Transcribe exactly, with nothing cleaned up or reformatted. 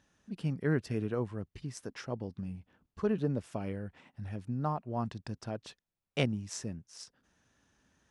Became irritated over a piece that troubled me, put it in the fire, and have not wanted to touch any since.